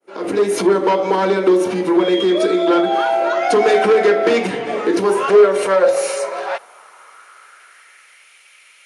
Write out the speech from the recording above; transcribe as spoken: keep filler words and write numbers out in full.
A place where Bob Marley and those people, when they came to England to make reggae big, it was there first.